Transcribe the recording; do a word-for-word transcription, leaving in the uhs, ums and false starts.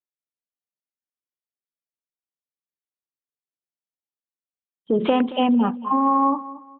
Thử xem xem là có